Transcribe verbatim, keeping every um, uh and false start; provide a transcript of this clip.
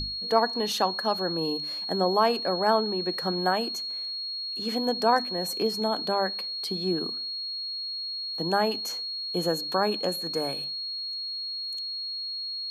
Darkness shall cover me, and the light around me become night. Even the darkness is not dark to you. The night is as bright as the day.